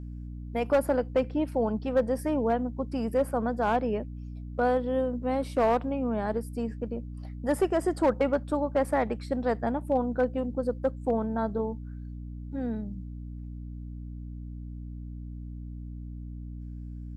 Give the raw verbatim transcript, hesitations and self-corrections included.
मेरे को ऐसा लगता है कि फोन की वजह से ही हुआ है। मेरे को चीजें समझ आ रही है पर मैं श्योर नहीं हूँ यार इस चीज के लिए। जैसे कैसे छोटे बच्चों को कैसा एडिक्शन रहता है ना फोन का, कि उनको जब तक फोन ना दो। हम्म